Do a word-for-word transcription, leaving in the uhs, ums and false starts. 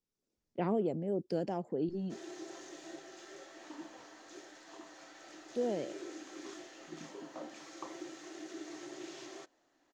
然后也没有得到回音。对。